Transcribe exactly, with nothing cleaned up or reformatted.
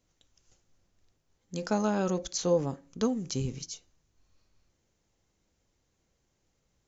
николая рубцова дом девять